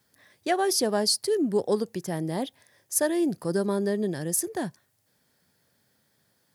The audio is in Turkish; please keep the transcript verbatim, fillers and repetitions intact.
Yavaş yavaş tüm bu olup bitenler sarayın kodamanlarının arasında